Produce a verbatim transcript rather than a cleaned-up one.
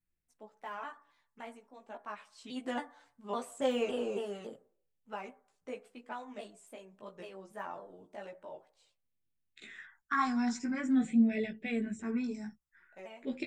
exportar, mas em contrapartida, você vai ter que ficar um mês sem poder usar o teleporte. Ah, eu acho que mesmo assim vale a pena, sabia? É, Porque